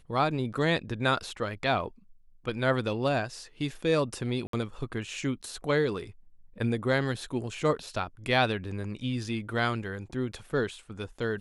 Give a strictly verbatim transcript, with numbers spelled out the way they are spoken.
Rodney Grant did not strike out, but nevertheless, he failed to meet one of Hooker's shoots squarely, and the grammar school shortstop gathered in an easy grounder and threw to first for the third